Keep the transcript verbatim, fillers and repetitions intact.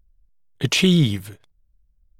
Achieve.